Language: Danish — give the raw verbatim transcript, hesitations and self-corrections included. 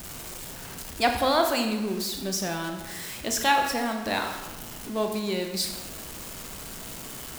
Jeg prøvede at få ind i hus med Søren. Jeg skrev til ham der, hvor vi, vi